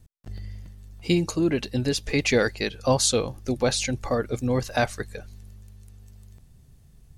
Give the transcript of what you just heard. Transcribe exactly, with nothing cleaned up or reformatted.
He included in this patriarchate also the western part of North Africa.